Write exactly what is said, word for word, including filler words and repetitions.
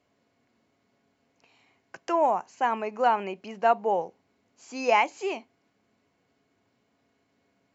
кто самый главный пиздабол сияси